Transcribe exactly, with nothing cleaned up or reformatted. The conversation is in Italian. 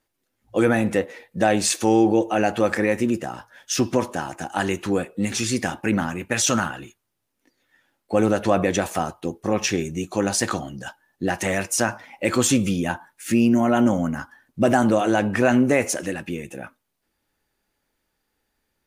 Ovviamente dai sfogo alla tua creatività, supportata alle tue necessità primarie personali. Qualora tu abbia già fatto, procedi con la seconda, la terza e così via fino alla nona, badando alla grandezza della pietra.